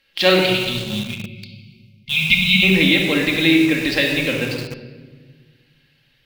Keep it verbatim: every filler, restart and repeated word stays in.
चल नहीं थे, ये पॉलिटिकली क्रिटिसाइज नहीं करते थे।